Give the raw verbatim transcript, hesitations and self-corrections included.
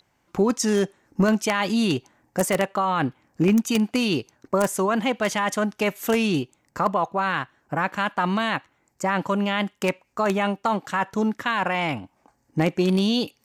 ผู้จือเมืองจาอี้เกษตรกรลินจินตี้เปิดสวนให้ประชาชนเก็บฟรีเขาบอกว่าราคาต่ำมากจ้างคนงานเก็บก็ยังต้องขาดทุนค่าแรงในปีนี้